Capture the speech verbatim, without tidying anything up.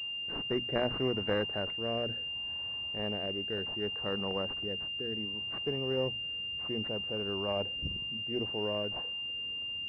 Big caster with a Veritas rod, and an Abu Garcia Cardinal West E X thirty spinning reel, stream side predator rod. Beautiful rods.